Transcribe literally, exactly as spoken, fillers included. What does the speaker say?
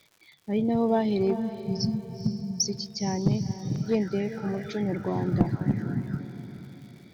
ari naho bahereye bumviriza indirimbo z'umuziki cyane ugendeye ku muco nyarwanda